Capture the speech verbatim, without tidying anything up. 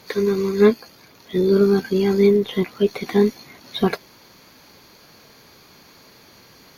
Autonomoak beldurgarria den zerbaitetan sartzea.